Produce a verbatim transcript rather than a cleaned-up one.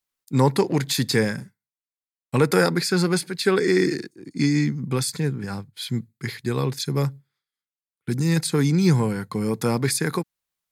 No to určitě. Ale to já bych se zabezpečil i, i vlastně, já bych dělal třeba klidně něco jiného, jako jo, to já bych si jako